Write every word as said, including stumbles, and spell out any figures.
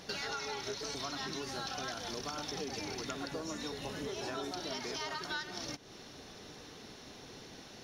Van, aki hozzá a saját lovát, és oda megy a nagyobb, és előtt